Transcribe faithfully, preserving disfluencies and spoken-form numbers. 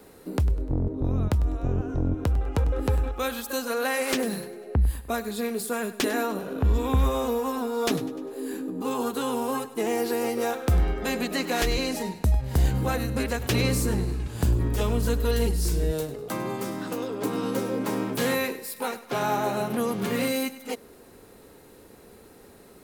Vejo os teus além, bagagem no sonho dela. Budu, engenha, baby te carícia, guarda de bem actrice, estamos a colícia. Três pra cá no beat.